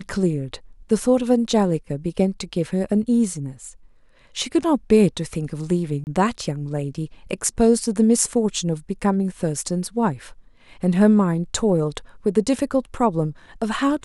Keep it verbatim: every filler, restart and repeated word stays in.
cleared, the thought of Angelica began to give her uneasiness. She could not bear to think of leaving that young lady exposed to the misfortune of becoming Thurston's wife, and her mind toiled with the difficult problem of how